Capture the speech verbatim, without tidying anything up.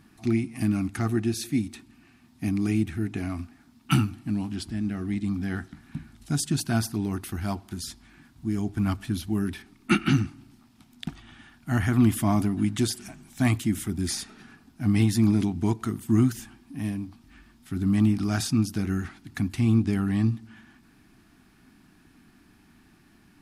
and uncovered his feet and laid her down. And we'll just end our reading there. Let's just ask the Lord for help as we open up his word. Our Heavenly Father, we just thank you for this amazing little book of Ruth and for the many lessons that are contained therein.